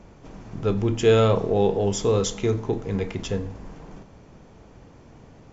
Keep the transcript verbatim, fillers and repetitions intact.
the butcher was also a skilled cook in the kitchen